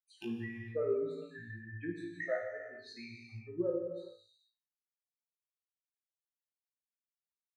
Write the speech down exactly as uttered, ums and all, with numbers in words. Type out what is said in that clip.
will be closed and the reduced traffic is seen on the roads.